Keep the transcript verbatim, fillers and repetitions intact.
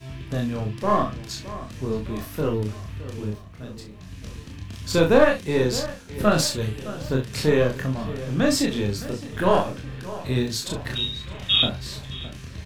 then your barns will be filled with plenty. So there is, firstly, the clear command. The message is that God is to come first.